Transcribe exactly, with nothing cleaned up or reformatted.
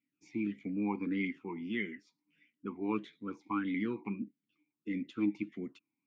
sealed for more than eighty-four years, the vault was finally opened in twenty fourteen.